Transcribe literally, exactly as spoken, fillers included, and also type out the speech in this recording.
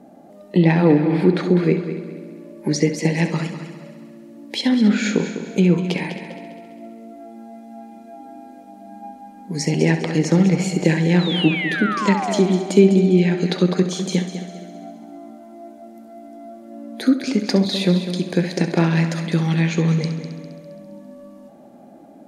Là où vous vous trouvez, vous êtes à l'abri, bien au chaud et au calme. Vous allez à présent laisser derrière vous toute l'activité liée à votre quotidien, toutes les tensions qui peuvent apparaître durant la journée.